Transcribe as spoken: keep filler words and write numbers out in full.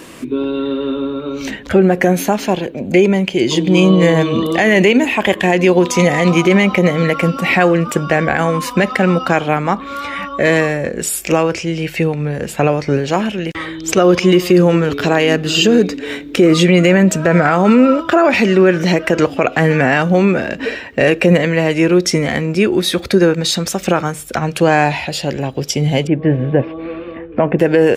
قبل ما كنسافر دائما كيعجبني انا دائما الحقيقه هذه روتين عندي دائما كنعملها كنحاول نتبع معهم في مكه المكرمه الصلوات اللي فيهم صلوات الجهر اللي الصلوات اللي فيهم القرايه بالجهد كيعجبني دائما نتبع معهم نقرا واحد الورد هكا القران معاهم كنعمل هذه روتين عندي وسورتو دابا باش مسافره غنتوحش هاد لا روتين هذه بزاف دونك دابا